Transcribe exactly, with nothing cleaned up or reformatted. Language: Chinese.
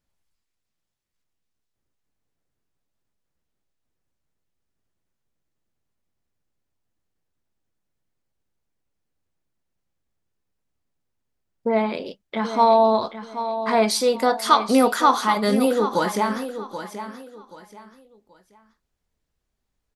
对，然后它也是一个靠没有靠海的内陆国家。